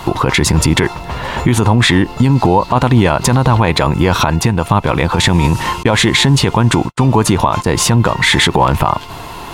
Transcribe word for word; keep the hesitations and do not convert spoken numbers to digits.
符合执行机制。与此同时，英国、澳大利亚、加拿大外长也罕见地发表联合声明，表示深切关注中国计划在香港实施国安法。